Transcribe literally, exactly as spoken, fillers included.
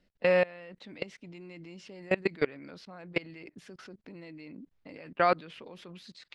Eee, tüm eski dinlediğin şeyleri de göremiyorsun. Hani belli sık sık dinlediğin, eee, radyosu, osu busu çıkıyor.